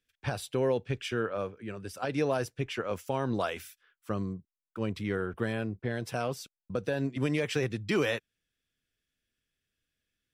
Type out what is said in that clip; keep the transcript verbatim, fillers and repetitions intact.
pastoral picture of, you know, this idealized picture of farm life from going to your grandparents' house. But then when you actually had to do it,